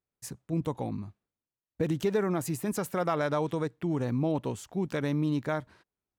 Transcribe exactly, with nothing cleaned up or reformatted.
punto com. Per richiedere un'assistenza stradale ad autovetture, moto, scooter e minicar